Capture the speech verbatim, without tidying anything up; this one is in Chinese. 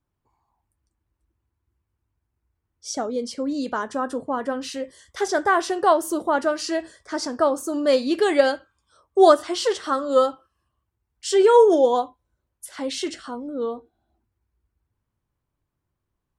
小燕秋一把抓住化妆师，她想大声告诉化妆师，她想告诉每一个人，我才是嫦娥，只有我才是嫦娥。